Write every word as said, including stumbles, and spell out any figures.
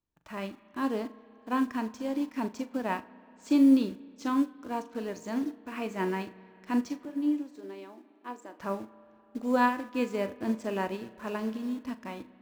थाथाय आरो रांखान्थियारि खान्थिफोरा चीननि चंग राजफोलेरजों बाहायजानाय खान्थिफोरनि रुजुनायाव आरजाथाव गुवार गेजेर ओनसोलारि फालांगिनि थाखाय